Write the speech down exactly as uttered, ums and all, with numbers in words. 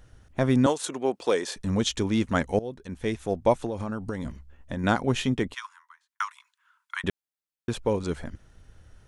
Having no suitable place in which to leave my old and faithful buffalo hunter Brigham, and not wishing to kill him by scouting, I disposed of him.